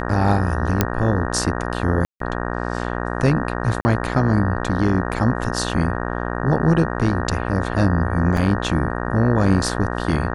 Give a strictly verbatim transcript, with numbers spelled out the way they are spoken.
Ah, Leopold, said the curate, think if my coming to you comforts you, what would it be to have him who made you always with you?